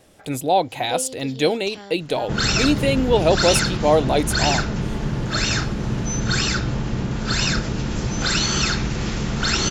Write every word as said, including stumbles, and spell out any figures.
Captain's Logcast and donate a dollar. Anything will help us keep our lights on.